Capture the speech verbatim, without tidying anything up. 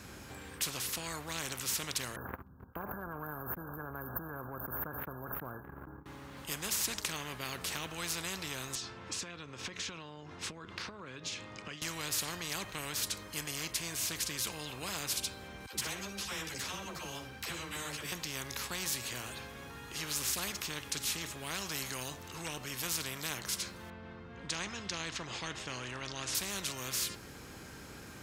to the far right of the cemetery. That time around, so you get an idea of what the section looks like. In this sitcom about cowboys and Indians, set in the fictional Fort Courage, a U S Army outpost in the eighteen sixties Old West, Diamond played the comical Native American Indian Crazy Cat. He was the sidekick to Chief Wild Eagle, who I'll be visiting next. Diamond died from heart failure in Los Angeles